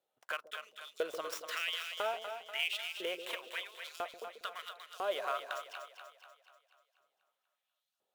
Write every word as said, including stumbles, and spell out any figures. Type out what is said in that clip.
कर्तुं संस्थायाः देशलेख्य उपयोगः उत्तमः यः